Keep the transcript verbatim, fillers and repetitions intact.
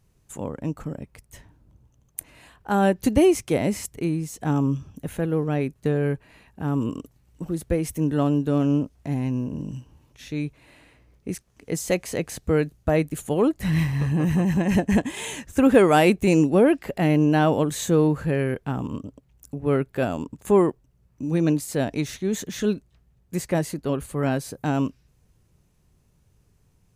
for incorrect. Uh, today's guest is um, a fellow writer um, who's based in London, and she is a sex expert by default through her writing work, and now also her um, work um, for women's uh, issues. She'll discuss it all for us. Um,